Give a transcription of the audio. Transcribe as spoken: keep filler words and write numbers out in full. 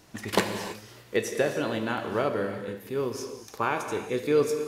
Look at this. It's definitely not rubber. It feels plastic. It feels